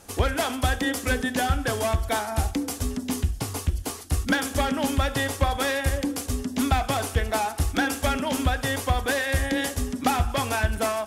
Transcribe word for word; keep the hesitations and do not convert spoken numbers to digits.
Well, number the president the waka. Même pas number the pabe. Mbaba kenga. Même pas number the pabe. Mbabonganza.